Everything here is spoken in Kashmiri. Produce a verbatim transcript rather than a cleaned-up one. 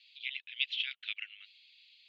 Yeli Amit Şah kabran mı?